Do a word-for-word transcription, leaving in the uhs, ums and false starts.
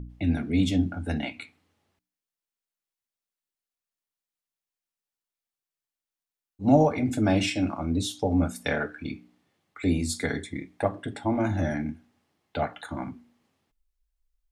in the region of the neck. For more information on this form of therapy, please go to d r tom ahern dot com.